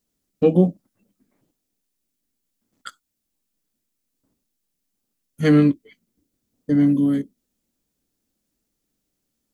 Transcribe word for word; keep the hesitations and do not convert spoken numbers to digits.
هوجو. هيمنج هيمنجواي.